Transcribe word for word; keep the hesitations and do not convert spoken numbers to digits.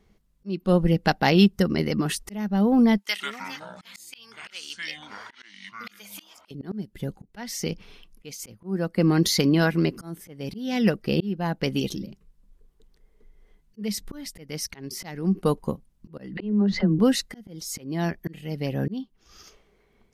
Mi pobre papaíto me demostraba una ternura casi increíble. Me decía que no me preocupase, que seguro que Monseñor me concedería lo que iba a pedirle. Después de descansar un poco, volvimos en busca del señor Reverony.